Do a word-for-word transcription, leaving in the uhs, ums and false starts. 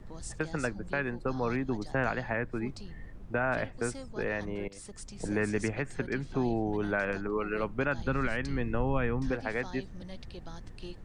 احساس انك بتساعد انسان مريض وبتسهل عليه حياته دي، ده احساس يعني اللي اللي بيحس بقيمته، اللي اللي ربنا اداله العلم ان هو يقوم بالحاجات دي